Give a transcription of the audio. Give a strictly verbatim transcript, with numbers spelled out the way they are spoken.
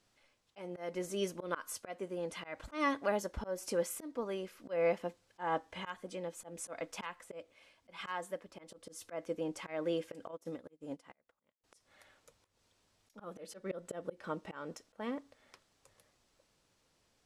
and the disease will not spread through the entire plant, whereas opposed to a simple leaf, where if a, a pathogen of some sort attacks it, it has the potential to spread through the entire leaf and ultimately the entire plant. Oh, there's a real doubly compound plant.